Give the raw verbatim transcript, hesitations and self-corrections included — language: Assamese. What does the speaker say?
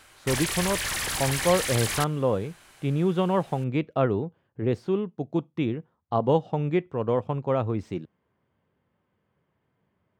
ছবিখনত শংকৰ এহছান লয় তিনিওজনৰ সংগীত আৰু ৰেছুল পুকুট্টিৰ আৱহ সংগীত প্ৰদৰ্শন কৰা হৈছিল।